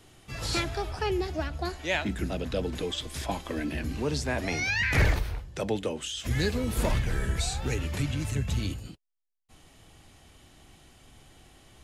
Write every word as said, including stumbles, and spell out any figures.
Yeah. You could have a double dose of Fokker in him. What does that mean? Double dose. Little Fokkers. Rated P G thirteen.